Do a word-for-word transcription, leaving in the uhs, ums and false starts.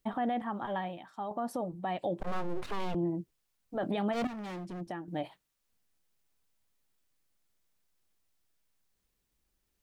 ไม่ค่อยได้ทำอะไรอะเขาก็ส่งไปอบรมเทรนแบบยังไม่ได้ทำงานจริงจังเลย